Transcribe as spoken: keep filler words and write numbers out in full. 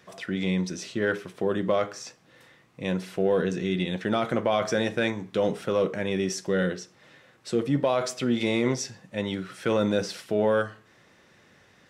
Three games is here for forty bucks, and four is eighty. And if you're not going to box anything, don't fill out any of these squares. So if you box three games and you fill in this four